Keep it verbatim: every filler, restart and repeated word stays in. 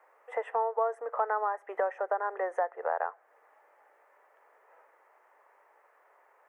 چشمامو باز میکنم و از بیدار شدنم لذت میبرم.